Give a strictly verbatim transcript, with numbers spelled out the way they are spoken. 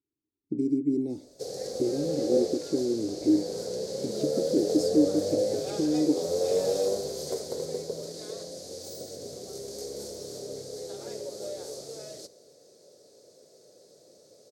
biri bina era nga biri ku kiwundu. Ekikuta ekisooka kya kacungwa.